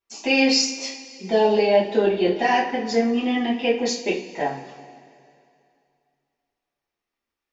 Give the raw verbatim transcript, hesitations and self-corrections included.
Els tests d'aleatorietat examinen aquest aspecte.